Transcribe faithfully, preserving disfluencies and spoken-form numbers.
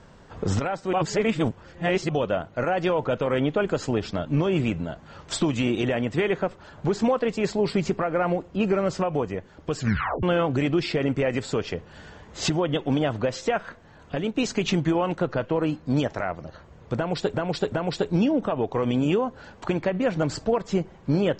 Здравствуй, Всевышний Свобода. Радио, которое не только слышно, но и видно. В студии Леонид Велихов. Вы смотрите и слушаете программу «Игры на свободе», посвященную грядущей Олимпиаде в Сочи. Сегодня у меня в гостях олимпийская чемпионка, которой нет равных. Потому что, потому, что, потому что ни у кого, кроме нее, в конькобежном спорте нет